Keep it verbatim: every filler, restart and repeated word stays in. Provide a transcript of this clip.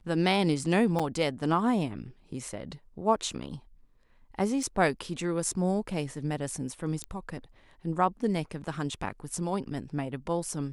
"The man is no more dead than I am," he said. "Watch me." As he spoke, he drew a small case of medicines from his pocket and rubbed the neck of the hunchback with some ointment made of balsam.